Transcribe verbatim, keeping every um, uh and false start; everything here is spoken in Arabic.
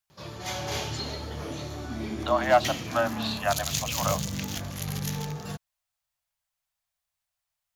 آه، هي عشان ما مش يعني مش مشهورة أوي.